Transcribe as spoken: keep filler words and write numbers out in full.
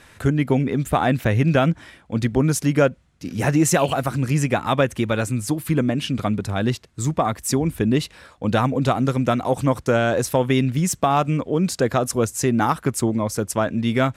Kündigungen im Verein verhindern. Und die Bundesliga, die, ja, die ist ja auch einfach ein riesiger Arbeitgeber. Da sind so viele Menschen dran beteiligt. Super Aktion, finde ich. Und da haben unter anderem dann auch noch der S V W in Wiesbaden und der Karlsruher S C nachgezogen aus der zweiten Liga.